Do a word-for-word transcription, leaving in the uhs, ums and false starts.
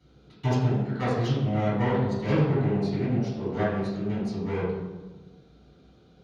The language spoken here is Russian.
То, что как раз лежит на поверхности айсберга, населения, что главный инструмент ЦБ